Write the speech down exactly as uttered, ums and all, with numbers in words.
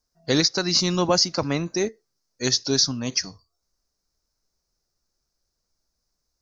Él está diciendo básicamente, esto es un hecho.